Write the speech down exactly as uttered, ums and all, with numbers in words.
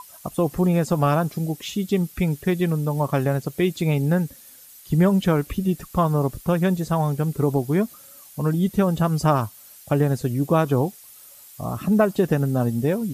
앞서 오프닝에서 말한 중국 시진핑 퇴진운동과 관련해서 베이징에 있는 김영철 피디 특파원으로부터 현지 상황 좀 들어보고요. 오늘 이태원 참사 관련해서 유가족 한 달째 되는 날인데요.